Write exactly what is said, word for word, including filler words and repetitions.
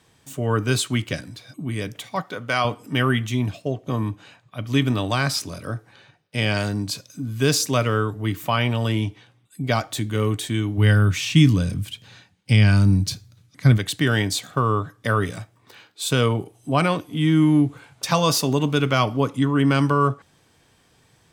for this weekend. We had talked about Mary Jean Holcomb, I believe, in the last letter. And this letter, we finally got to go to where she lived and kind of experience her area. So why don't you tell us a little bit about what you remember?